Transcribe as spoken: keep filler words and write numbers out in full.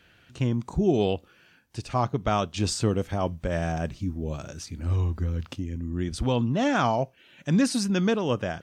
It became cool to talk about just sort of how bad he was. You know, oh, God, Keanu Reeves. Well, now, and this was in the middle of that,